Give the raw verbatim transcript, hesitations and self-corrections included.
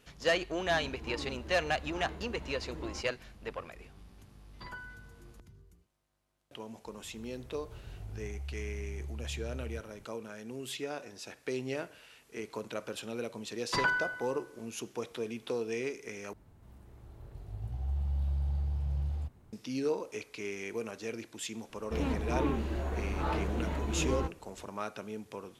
Ya hay una investigación interna y una investigación judicial de por medio. Tomamos conocimiento de que una ciudadana habría radicado una denuncia en Sáenz Peña eh, contra personal de la comisaría sexta por un supuesto delito de... Eh, sentido es que, bueno, ayer dispusimos por orden general eh, que una comisión conformada también por